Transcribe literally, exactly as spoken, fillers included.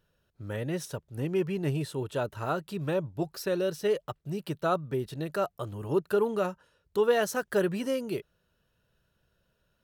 मैंने सपने में भी नहीं सोचा था कि मैं बुकसेलर से अपनी किताब बेचने का अनुरोध करूँगा तो वे ऐसा कर भी देंगे।